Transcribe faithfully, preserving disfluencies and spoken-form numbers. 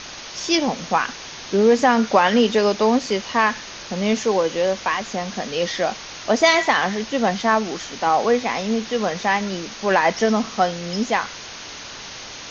系统化。比如说像管理这个东西，它肯定是我觉得罚钱肯定是。我现在想的是剧本杀五十刀，为啥？因为剧本杀你不来真的很影响。